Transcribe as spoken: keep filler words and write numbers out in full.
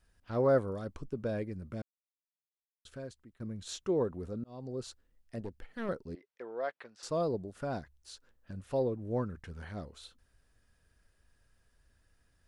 However, I put the bag in the back. It was fast becoming stored with anomalous and apparently irreconcilable facts, and followed Warner to the house.